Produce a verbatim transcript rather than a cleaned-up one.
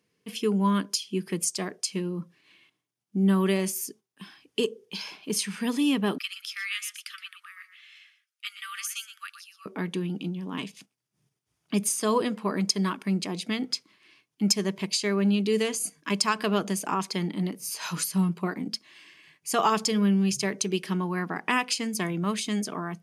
If you want, you could start to notice it. It's really about getting curious, becoming aware, and noticing what you are doing in your life. It's so important to not bring judgment into the picture when you do this. I talk about this often, and it's so, so important. So often when we start to become aware of our actions, our emotions, or our